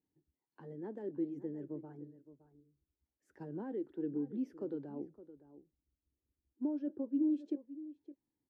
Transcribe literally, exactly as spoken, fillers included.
Ale nadal byli zdenerwowani. Skalmary, który był blisko, dodał: Może powinniście